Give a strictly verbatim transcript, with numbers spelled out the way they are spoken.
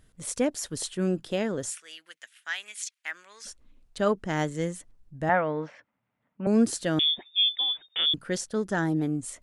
The steps were strewn carelessly with the finest emeralds, topazes, beryls, moonstones, and crystal diamonds.